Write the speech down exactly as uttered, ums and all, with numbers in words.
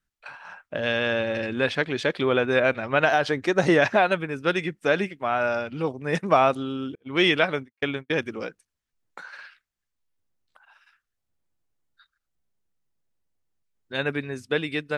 آه لا شكل شكل ولا ده انا، ما انا عشان كده هي انا بالنسبه لي جبتها لك مع الاغنيه مع ال- الوي اللي احنا بنتكلم فيها دلوقتي. انا بالنسبه لي جدا